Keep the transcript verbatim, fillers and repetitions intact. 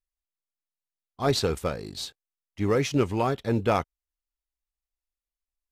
Isophase, duration of light and dark.